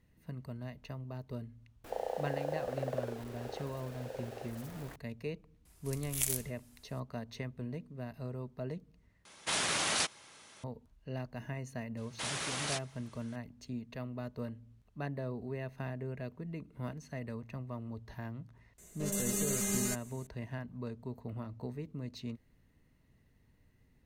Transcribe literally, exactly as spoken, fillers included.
Phần còn lại trong ba tuần, ban lãnh đạo Liên đoàn bóng đá châu Âu đang tìm kiếm một cái kết vừa nhanh vừa đẹp cho cả Champions League và Europa League. Hộ là cả hai giải đấu sẽ diễn ra phần còn lại chỉ trong ba tuần. Ban đầu UEFA đưa ra quyết định hoãn giải đấu trong vòng một tháng, nhưng tới giờ thì là vô thời hạn bởi cuộc khủng hoảng covid mười chín.